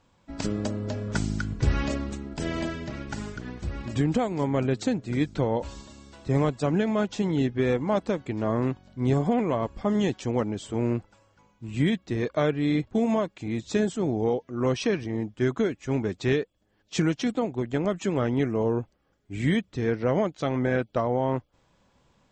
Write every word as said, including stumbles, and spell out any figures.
Dunta ngoma lechen di to denga jamleng ma chin yibe matab ginang nyahong la phamye chungwa ne sung yu de ari puma ki chensu wo lo she rin de ge chungbe je chilo chidong go yangap chunga ni lor yu de rawang changme dawang